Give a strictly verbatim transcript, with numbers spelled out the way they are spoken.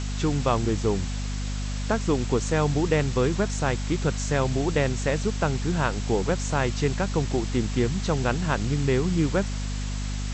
chung vào người dùng. Tác dụng của ét e o mũ đen với website. Kỹ thuật ét e o mũ đen sẽ giúp tăng thứ hạng của website trên các công cụ tìm kiếm trong ngắn hạn, nhưng nếu như web